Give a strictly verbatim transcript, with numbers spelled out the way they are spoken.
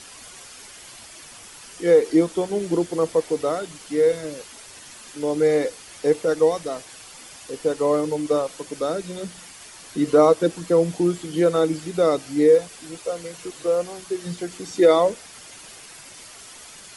É, eu tô num grupo na faculdade que é. O nome é F H O dá. F H O é o nome da faculdade, né? E dá até porque é um curso de análise de dados. E é justamente usando a inteligência artificial